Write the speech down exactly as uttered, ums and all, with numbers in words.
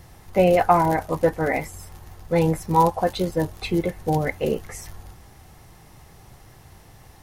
They are oviparous, laying small clutches of two to four eggs.